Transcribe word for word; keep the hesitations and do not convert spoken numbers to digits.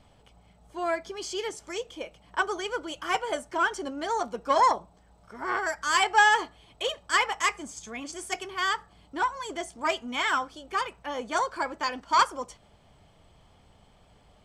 For Kimishita's free kick, unbelievably, Aiba has gone to the middle of the goal. Grrr, Aiba! Ain't Aiba acting strange this second half? Not only this right now, he got a, a yellow card with that impossible t